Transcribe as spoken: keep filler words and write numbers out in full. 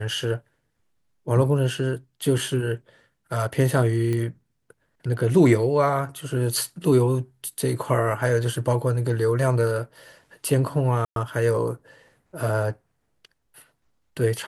师，网络工程师就是啊、偏向于那个路由啊，就是路由这一块儿，还有就是包括那个流量的监控啊，还有呃对。